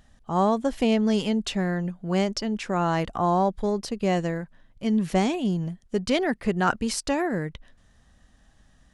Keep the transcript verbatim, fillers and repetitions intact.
All the family in turn went and tried, all pulled together. In vain. The dinner could not be stirred.